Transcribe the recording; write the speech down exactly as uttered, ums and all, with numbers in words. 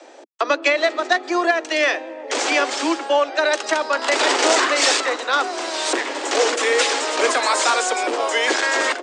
हम अकेले पता क्यों रहते हैं? क्योंकि हम झूठ बोलकर अच्छा बनने का शौक नहीं रखते जनाब। Okay, bitch, I'm outside of some movie.